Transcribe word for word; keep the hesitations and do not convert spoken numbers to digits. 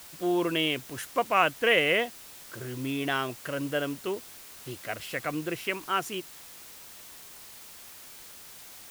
पूर्णे पुष्पपात्रे कृमीणां क्रन्दनं तु विकर्षकं दृश्यम् आसीत्।